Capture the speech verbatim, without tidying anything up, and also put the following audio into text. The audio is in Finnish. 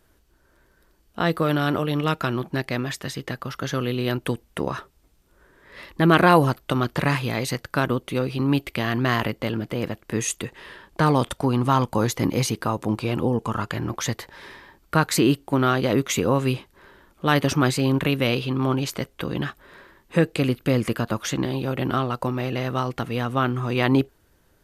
Aikoinaan olin lakannut näkemästä sitä, koska se oli liian tuttua. Nämä rauhattomat rähjäiset kadut, joihin mitkään määritelmät eivät pysty, talot kuin valkoisten esikaupunkien ulkorakennukset, kaksi ikkunaa ja yksi ovi, laitosmaisiin riveihin monistettuina, hökkelit peltikatoksineen, joiden alla komeilee valtavia vanhoja nip